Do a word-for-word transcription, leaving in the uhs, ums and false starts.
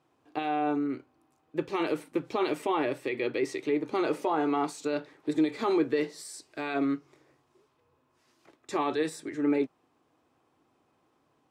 um, the Planet of the Planet of Fire figure. Basically, the Planet of Fire Master was going to come with this um, TARDIS, which would have made